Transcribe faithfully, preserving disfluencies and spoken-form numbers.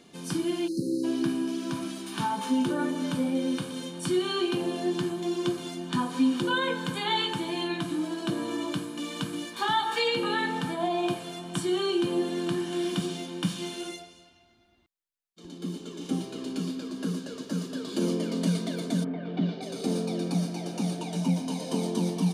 To you, happy birthday. To you, happy birthday, dear Blue. Happy birthday to you.